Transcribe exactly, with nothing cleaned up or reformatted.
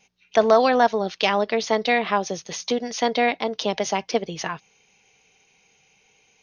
The lower level of Gallagher Center houses the Student Center and Campus Activities Office.